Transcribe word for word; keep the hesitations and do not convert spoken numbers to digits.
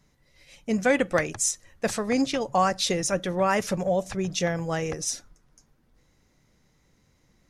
In vertebrates, the pharyngeal arches are derived from all three germ layers.